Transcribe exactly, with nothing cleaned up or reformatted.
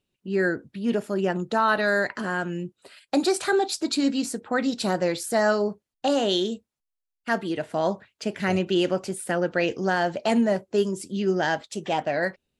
your beautiful young daughter, um, and just how much the two of you support each other. So, A, how beautiful to kind of be able to celebrate love and the things you love together.